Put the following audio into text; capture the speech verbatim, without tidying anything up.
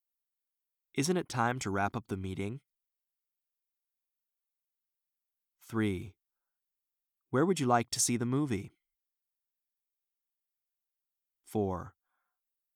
Isn't it time to wrap up the meeting? three. Where would you like to see the movie? four.